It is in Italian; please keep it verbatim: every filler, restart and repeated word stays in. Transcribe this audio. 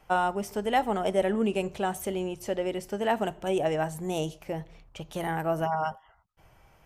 questo telefono ed era l'unica in classe all'inizio ad avere questo telefono e poi aveva Snake, cioè che era una cosa...